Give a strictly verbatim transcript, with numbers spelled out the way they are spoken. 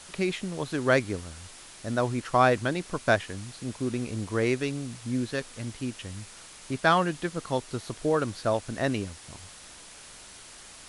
education was irregular, and though he tried many professions, including engraving, music, and teaching, he found it difficult to support himself in any of them.